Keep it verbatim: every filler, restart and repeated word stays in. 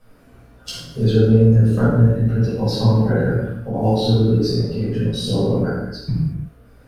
He has remained their frontman and principal songwriter, while also releasing occasional solo records.